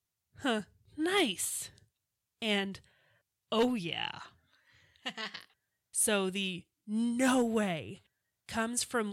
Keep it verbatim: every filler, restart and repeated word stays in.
huh, nice, and oh yeah. So the no way comes from